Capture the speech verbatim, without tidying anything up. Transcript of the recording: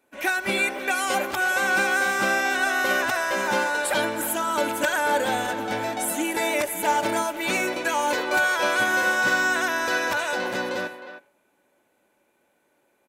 کمین نارمن چند سال تره زیر سرامین